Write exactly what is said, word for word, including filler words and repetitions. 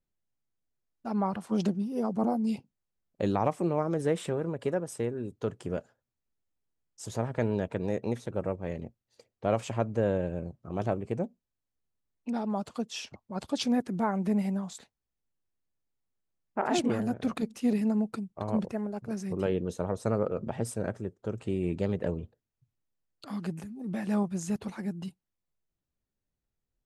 لا ما اعرفوش ده بي ايه عبارة عن ايه؟ اللي اعرفه ان هو عامل زي الشاورما كده، بس هي التركي بقى. بس بصراحة كان كان نفسي اجربها يعني. تعرفش حد عملها قبل كده؟ لا ما اعتقدش ما اعتقدش ان هي تتباع عندنا هنا اصلا. مفيش عادي محلات يعني. تركي كتير هنا ممكن تكون اه، بتعمل اكلة زي دي. قليل بصراحة، بس انا ب- بحس ان الاكل التركي جامد قوي. اه جدا، البقلاوة بالذات والحاجات دي.